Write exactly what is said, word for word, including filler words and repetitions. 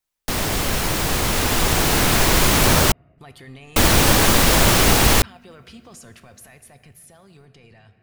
Like your name, popular people search websites that could sell your data.